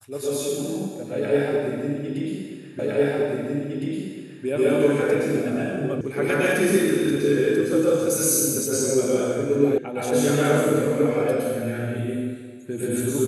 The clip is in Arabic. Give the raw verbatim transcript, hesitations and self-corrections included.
خلصوا لائحة التنظيم الإيدي لائحة التنظيم الإيدي بيعملوا حاجات الأمان والحاجات دي تفضل تخصص علشان يعرفوا يعملوا حاجات يعني في الظروف